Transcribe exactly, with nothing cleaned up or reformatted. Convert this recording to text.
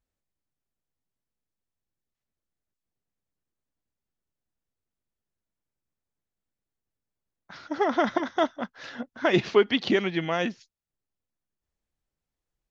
Aí foi pequeno demais.